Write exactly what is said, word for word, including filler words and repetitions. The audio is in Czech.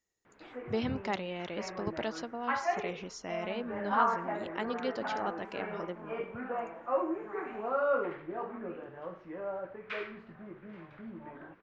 Během kariéry spolupracovala s režiséry mnoha zemí a někdy točila také v Hollywoodu.